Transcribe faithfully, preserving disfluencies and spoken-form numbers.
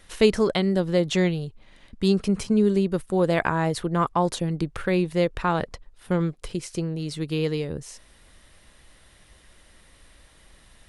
fatal end of their journey, being continually before their eyes, would not alter and deprave their palate from tasting these regalios.